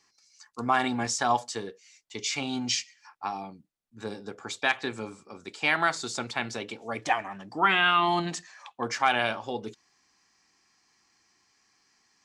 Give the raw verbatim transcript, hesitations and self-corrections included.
reminding myself to to change um, the the perspective of of the camera. So sometimes I get right down on the ground or try to hold the